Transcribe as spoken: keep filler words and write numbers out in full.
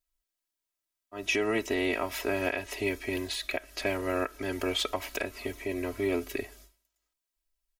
The majority of the Ethiopians were members of the Ethiopian nobility.